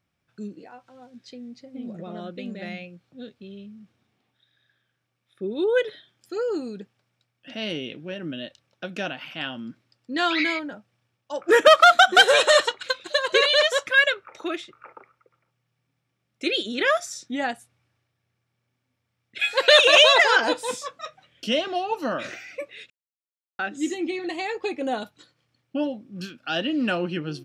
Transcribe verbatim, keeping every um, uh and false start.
ooh yeah, ching ching, walla bing bang. Ooh yeah. Food? Food. Hey, wait a minute. I've got a ham. No, no, no. Oh. Did he just kind of push? Did he eat us? Yes. He ate us! Game over! You didn't give him the ham quick enough. Well, I didn't know he was